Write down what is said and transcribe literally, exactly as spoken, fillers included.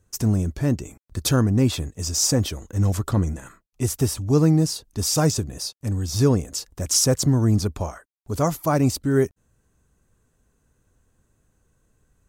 constantly impending, determination is essential in overcoming them. It's this willingness, decisiveness, and resilience that sets Marines apart. With our fighting spirit,